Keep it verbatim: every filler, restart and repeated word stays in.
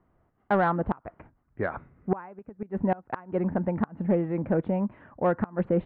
around the topic. Yeah. Why? Because we just know if I'm getting something concentrated in coaching or a conversation